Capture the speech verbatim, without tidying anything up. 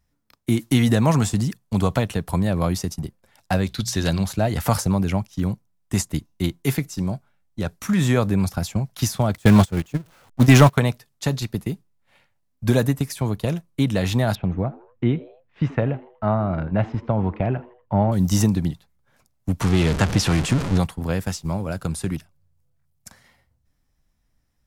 Et évidemment, je me suis dit, on ne doit pas être les premiers à avoir eu cette idée. Avec toutes ces annonces-là, il y a forcément des gens qui ont testé. Et effectivement, il y a plusieurs démonstrations qui sont actuellement sur YouTube où des gens connectent ChatGPT, de la détection vocale et de la génération de voix et ficellent un assistant vocal en une dizaine de minutes. Vous pouvez taper sur YouTube, vous en trouverez facilement, voilà, comme celui-là.